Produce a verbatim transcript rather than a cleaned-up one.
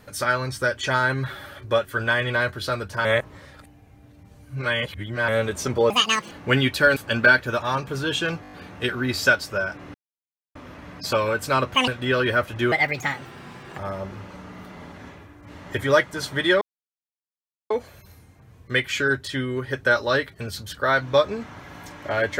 silence that chime, but for ninety-nine percent of the time, and it's simple as that now. When you turn and back to the on position, it resets that. So it's not a permanent deal, you have to do it every time. Um, if you like this video, make sure to hit that like and subscribe button. I try